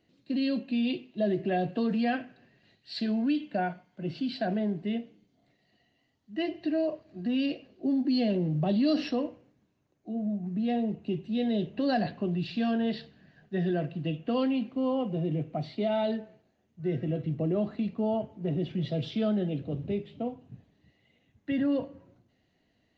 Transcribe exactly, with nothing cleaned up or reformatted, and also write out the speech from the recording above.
Creo que la declaratoria se ubica precisamente dentro de un bien valioso, un bien que tiene todas las condiciones desde lo arquitectónico, desde lo espacial, desde lo tipológico, desde su inserción en el contexto, pero